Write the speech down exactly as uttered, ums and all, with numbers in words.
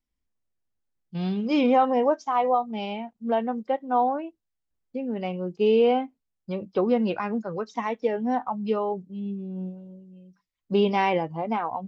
Ừ, ví dụ như ông hay website của ông nè, ông lên ông kết nối với người này người kia. Những chủ doanh nghiệp ai cũng cần website hết trơn á. Ông vô um, bê en i là thể nào ông